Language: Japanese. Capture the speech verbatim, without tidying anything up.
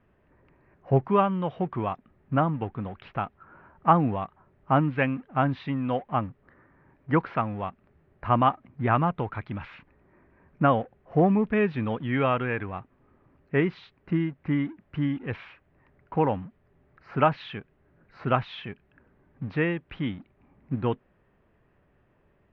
北安の北は南北の北、安は安全安心の安、玉山は玉、山と書きます。なお、ホームページの ユーアールエル は エイチティーティーピーエスコロンスラッシュスラッシュジェーピードット